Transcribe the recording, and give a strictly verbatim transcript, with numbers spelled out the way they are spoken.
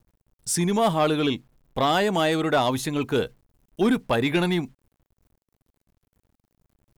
cinema ഹാളുകളിൽ പ്രായമായവരുടെ ആവശ്യങ്ങൾക്ക് ഒരു പരിഗണനയും